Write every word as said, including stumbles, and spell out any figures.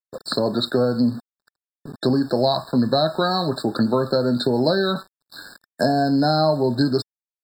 So I'll just go ahead and delete the lock from the background, which will convert that into a layer. And now we'll do the